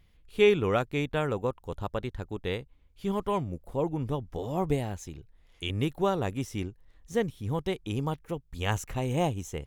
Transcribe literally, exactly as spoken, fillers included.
সেই ল'ৰাকেইটাৰ লগত কথা পাতি থাকোঁতে সিহঁতৰ মুখৰ গোন্ধ বৰ বেয়া আছিল। এনেকুৱা লাগিছিল যেন সিহঁতে এইমাত্ৰ পিঁয়াজ খাইহে আহিছে।